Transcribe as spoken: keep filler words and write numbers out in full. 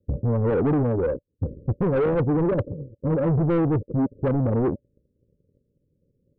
You know, what, what do you want to do? Where else are you going to go? And, and so they just keep spending money